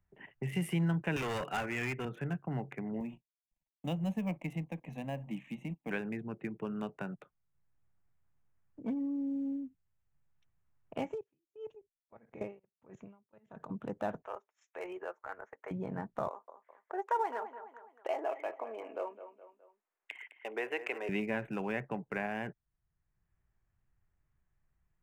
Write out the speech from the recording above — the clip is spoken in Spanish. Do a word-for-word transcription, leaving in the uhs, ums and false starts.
Ese sí nunca lo había oído, suena como que muy no no sé por qué siento que suena difícil, pero al mismo tiempo no tanto. Mm, es difícil porque pues no puedes a completar todos tus pedidos cuando se te llena todo. Pero está bueno, te lo recomiendo. En vez de que me digas: "Lo voy a comprar"